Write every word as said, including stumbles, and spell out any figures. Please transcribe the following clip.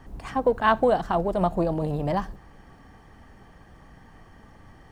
ถ้ากูกล้าพูดกับเขากูจะมาคุยกับมึงอย่างนี้ไหมล่ะ